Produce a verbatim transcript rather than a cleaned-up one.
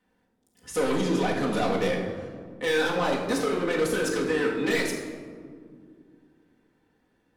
So he just like comes out with that. And I'm like, this don't even make no sense because then next,